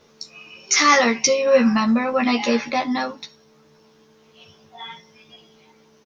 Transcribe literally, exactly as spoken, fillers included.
Tyler, do you remember when I gave you that note?